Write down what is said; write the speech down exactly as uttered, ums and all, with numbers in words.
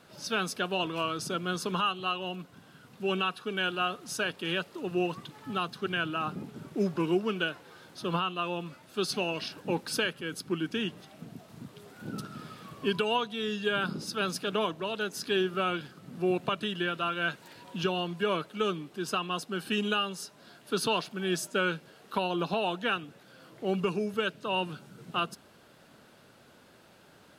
svenska valrörelse, men som handlar om vår nationella säkerhet och vårt nationella oberoende, som handlar om försvars- och säkerhetspolitik. Idag i Svenska Dagbladet skriver vår partiledare Jan Björklund tillsammans med Finlands försvarsminister Carl Hagen om behovet av att